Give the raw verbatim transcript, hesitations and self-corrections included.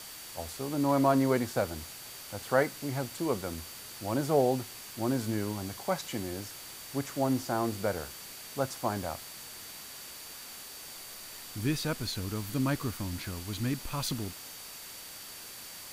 Also the Neumann U eighty-seven. That's right, we have two of them. One is old, one is new, and the question is, which one sounds better? Let's find out. This episode of The Microphone Show was made possible